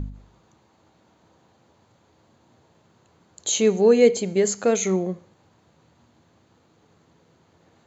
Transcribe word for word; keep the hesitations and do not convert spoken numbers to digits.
чего я тебе скажу